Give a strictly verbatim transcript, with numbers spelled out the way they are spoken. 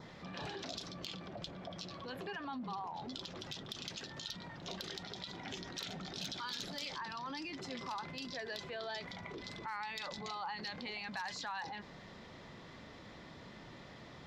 Let's go to my ball. Honestly, I don't want to get too cocky because I feel like I will end up hitting a bad shot and